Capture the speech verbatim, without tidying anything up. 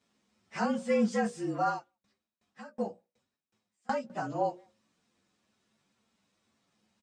感染者数は過去最多の